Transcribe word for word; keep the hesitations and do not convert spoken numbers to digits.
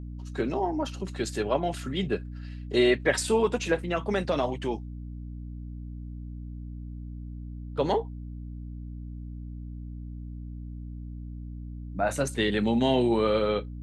Je trouve que non, moi je trouve que c'était vraiment fluide. Et perso, toi tu l'as fini en combien de temps Naruto? Comment? Bah ça c'était les moments où, euh,